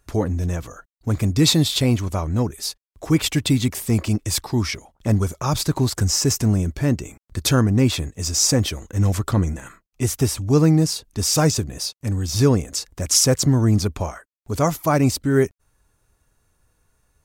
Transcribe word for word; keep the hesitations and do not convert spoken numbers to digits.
important than ever. When conditions change without notice, quick strategic thinking is crucial. And with obstacles consistently impending, determination is essential in overcoming them. It's this willingness, decisiveness, and resilience that sets Marines apart. With our fighting spirit,